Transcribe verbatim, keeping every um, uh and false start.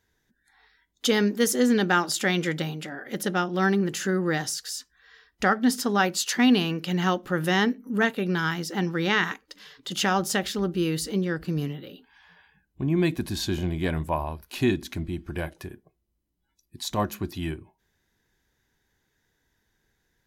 Jim, this isn't about stranger danger. It's about learning the true risks. Darkness to Light's training can help prevent, recognize, and react to child sexual abuse in your community. When you make the decision to get involved, kids can be protected. It starts with you.